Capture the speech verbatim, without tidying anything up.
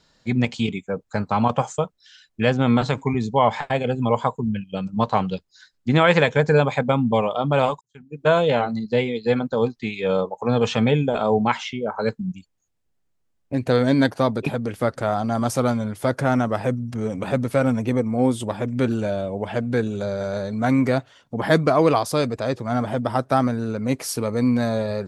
جبنه كيري، فكان طعمها تحفه. لازم مثلا كل اسبوع او حاجه لازم اروح اكل من من المطعم ده. دي نوعيه الاكلات اللي انا بحبها من بره. اما لو هاكل في البيت ده يعني زي زي ما انت قلتي، آه، مكرونه بشاميل او محشي او حاجات من دي. انت بما انك طب بتحب الفاكهة، انا مثلا الفاكهة انا بحب بحب فعلا اجيب الموز، وبحب ال... وبحب ال... المانجا، وبحب اوي العصاير بتاعتهم. انا بحب حتى اعمل ميكس ما بين